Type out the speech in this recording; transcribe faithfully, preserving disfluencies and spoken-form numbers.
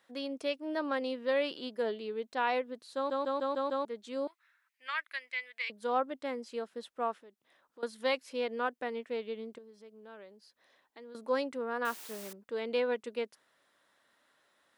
Din, taking the money very eagerly, retired with so the Jew, not content with the exorbitancy of his profit, was vexed he had not penetrated into his ignorance, and was going to run after him, to endeavour to get